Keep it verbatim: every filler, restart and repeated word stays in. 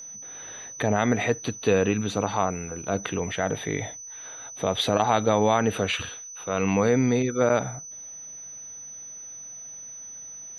كان عامل حتة ريل بصراحة عن الأكل ومش عارف ايه. فبصراحة جوعني فشخ. فالمهم ايه بقى.